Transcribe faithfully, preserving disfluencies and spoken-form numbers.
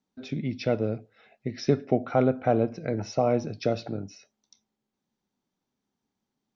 to each other, except for color palette and size adjustments.